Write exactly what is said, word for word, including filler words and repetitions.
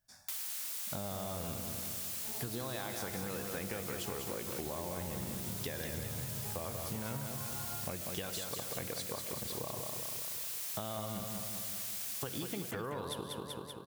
Um, because the only acts I can really think of are sort of like blowing and getting fucked, you know? I guess, I guess fucking as well. Um, but even girls was, was, was, was